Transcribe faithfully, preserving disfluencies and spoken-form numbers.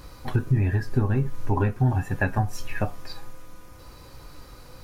Entretenu et restauré pour répondre à cette attente si forte.